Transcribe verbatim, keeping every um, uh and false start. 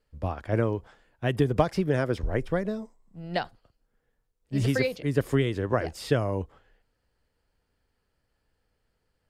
Buck. I know. I, do the Bucks even have his rights right now? No. He's, he's a free a, agent. He's a free agent, right. Yeah. So